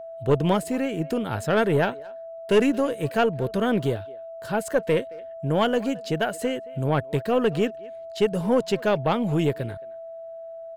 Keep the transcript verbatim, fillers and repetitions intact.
ᱵᱚᱫᱢᱟᱥᱤ ᱨᱮ ᱤᱛᱩᱱ ᱟᱥᱲᱟ ᱨᱮᱭᱟᱜ ᱛᱟᱹᱨᱤ ᱫᱚ ᱮᱠᱟᱞ ᱵᱚᱛᱚᱨᱟᱱ ᱜᱮᱭᱟ, ᱠᱷᱟᱥ ᱠᱟᱛᱮ ᱱᱚᱶᱟ ᱞᱟᱹᱜᱤᱫ ᱪᱮᱫᱟᱜ ᱥᱮ ᱱᱚᱶᱟ ᱴᱮᱠᱟᱣ ᱞᱟᱹᱜᱤᱫ ᱪᱮᱫ ᱦᱚᱸ ᱪᱮᱠᱟ ᱵᱟᱝ ᱦᱩᱭ ᱟᱠᱟᱱᱟ ᱾